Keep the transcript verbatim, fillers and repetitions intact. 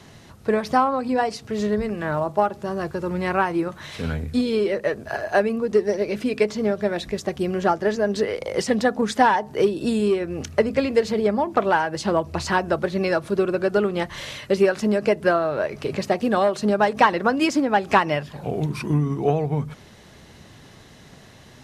Però estàvem aquí baix, precisament, a la porta de Catalunya Ràdio, sí, i eh, ha vingut, en fi, aquest senyor que, que està aquí amb nosaltres, doncs eh, se'ns ha acostat i, i ha dit que li interessaria molt parlar d'això del passat, del present i del futur de Catalunya. És a dir, el senyor aquest de, que, que està aquí, no? El senyor Vallcaner. Bon dia, senyor Vallcaner. Oh, hola.